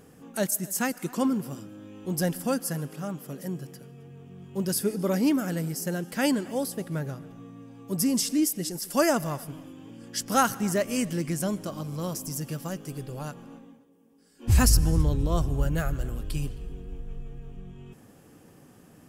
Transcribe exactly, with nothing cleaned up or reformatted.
Als die Zeit gekommen war und sein Volk seinen Plan vollendete und es für Ibrahim a.s. keinen Ausweg mehr gab und sie ihn schließlich ins Feuer warfen, sprach dieser edle Gesandte Allahs diese gewaltige Dua: Hasbunallahu wa ni'mal wakil.